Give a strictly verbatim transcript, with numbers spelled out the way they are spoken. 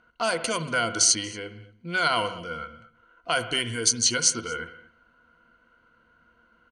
I come down to see him, now and then. I've been here since yesterday.